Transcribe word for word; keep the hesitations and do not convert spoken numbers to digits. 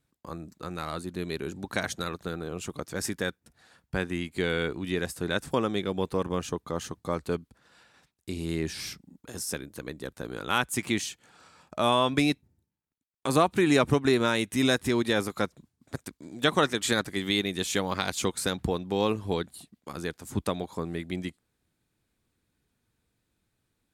annál az időmérős bukásnál ott nagyon-nagyon sokat veszített, pedig uh, úgy érezte, hogy lett volna még a motorban sokkal-sokkal több, és ez szerintem egyértelműen látszik is. Amit az Aprilia problémáit illeti, ugye azokat hát gyakorlatilag csináltak egy vé négyes Yamahát sok szempontból, hogy azért a futamokon még mindig